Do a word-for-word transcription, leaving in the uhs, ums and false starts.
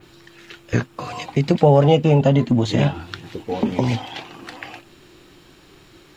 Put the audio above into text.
Oh, itu powernya itu yang tadi tuh bos ya? Ya, itu powernya. Oh.